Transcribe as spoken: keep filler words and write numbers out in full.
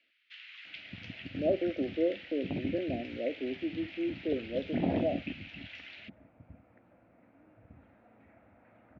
苗族主歌对闽东南苗族自治区对苗族同胞